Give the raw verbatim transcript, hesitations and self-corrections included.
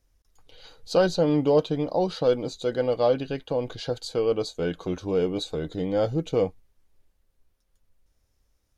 Seit seinem dortigen Ausscheiden ist er Generaldirektor und Geschäftsführer des Weltkulturerbes Völklinger Hütte.